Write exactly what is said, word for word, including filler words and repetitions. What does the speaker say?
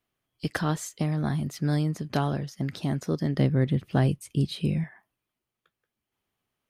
It costs airlines millions of dollars in canceled and diverted flights each year.